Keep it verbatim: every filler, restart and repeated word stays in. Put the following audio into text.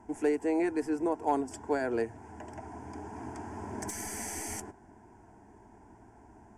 inflating it. This is not on squarely.